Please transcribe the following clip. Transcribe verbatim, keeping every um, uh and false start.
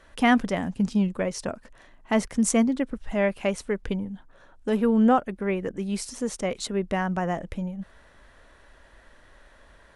Camperdown, continued Greystock, has consented to prepare a case for opinion, though he will not agree that the Eustace estate shall be bound by that opinion.